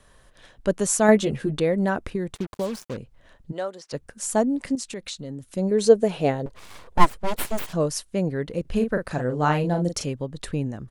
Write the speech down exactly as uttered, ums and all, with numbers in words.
But the sergeant, who dared not peer too closely, noticed a sudden constriction in the fingers of the hand with which his host fingered a paper cutter lying on the table between them.